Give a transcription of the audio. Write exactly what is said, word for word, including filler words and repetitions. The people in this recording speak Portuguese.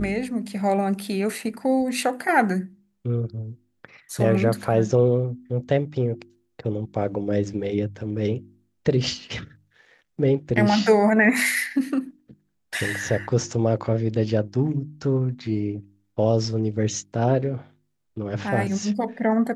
mesmo que rolam aqui, eu fico chocada. Uhum. Sou É, já muito faz fã. um, um tempinho que eu não pago mais meia também. Triste, bem É uma triste. dor, né? Tem que se acostumar com a vida de adulto, de pós-universitário. Não é Ai, eu não fácil. tô pronta